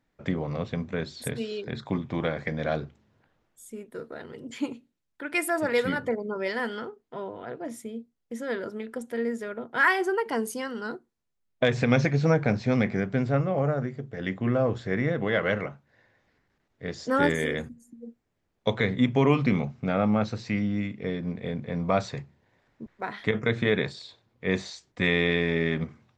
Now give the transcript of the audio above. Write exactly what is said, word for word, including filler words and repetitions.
activo, ¿no? Siempre es, es, Sí, es cultura general. sí, totalmente. Creo que está Qué saliendo una chido. telenovela, ¿no? O algo así. Eso de los mil costales de oro. Ah, es una canción, ¿no? Eh, se me hace que es una canción, me quedé pensando, ahora dije película o serie, voy a verla. No, sí, Este, sí, sí. ok, y por último, nada más así en, en, en base, Va. ¿qué prefieres? Este,